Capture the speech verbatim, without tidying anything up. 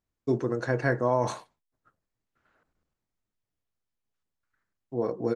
度不能开太高。我我